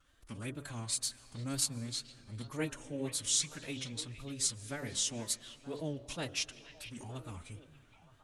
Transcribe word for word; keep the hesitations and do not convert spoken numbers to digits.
The labour castes, the mercenaries, and the great hordes of secret agents and police of various sorts were all pledged to the oligarchy.